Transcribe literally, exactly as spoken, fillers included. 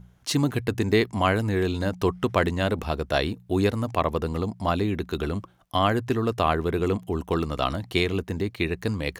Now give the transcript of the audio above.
പശ്ചിമഘട്ടത്തിന്റെ മഴനിഴലിന് തൊട്ടുപടിഞ്ഞാറ് ഭാഗത്തായി ഉയർന്ന പർവതങ്ങളും മലയിടുക്കുകളും ആഴത്തിലുള്ള താഴ്വരകളും ഉൾക്കൊള്ളുന്നതാണ് കേരളത്തിന്റെ കിഴക്കൻ മേഖല.